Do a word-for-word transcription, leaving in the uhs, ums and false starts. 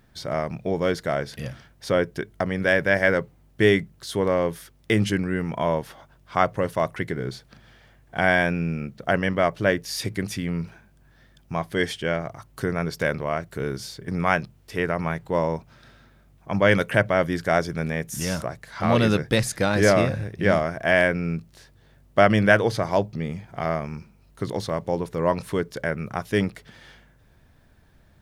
um, all those guys. Yeah. So, I mean, they, they had a big sort of engine room of high-profile cricketers. And I remember I played second team my first year. I couldn't understand why, because in my head, I'm like, well, I'm buying the crap out of these guys in the nets. Yeah. Like, how I'm one of the it? best guys yeah, here. Yeah. yeah. And, but I mean, that also helped me, because um, also I bowled off the wrong foot. And I think